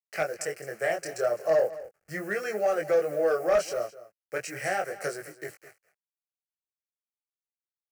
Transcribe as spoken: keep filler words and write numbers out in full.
kind of taken advantage of. Oh, you really want to go to war with Russia, but you haven't, because if, if